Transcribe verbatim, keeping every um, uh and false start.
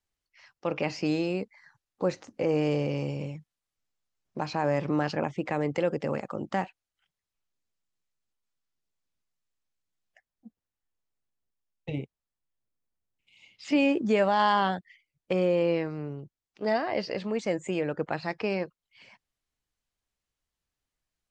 porque así pues eh, vas a ver más gráficamente lo que te voy a contar. Sí. Sí, lleva... em, nada, es, es muy sencillo. Lo que pasa que